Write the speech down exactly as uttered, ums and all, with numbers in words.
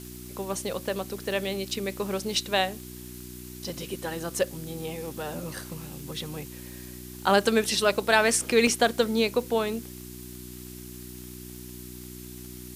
jako vlastně o tématu, které mě něčím jako hrozně štve, že digitalizace umění, jako, bože můj. Ale to mi přišlo jako právě skvělý startovní jako point.